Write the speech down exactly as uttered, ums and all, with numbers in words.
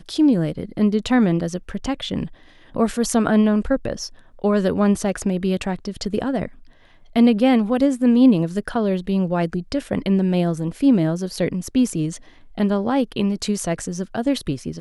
accumulated and determined as a protection, or for some unknown purpose, or that one sex may be attractive to the other. And again, what is the meaning of the colors being widely different in the males and females of certain species, and alike in the two sexes of other species?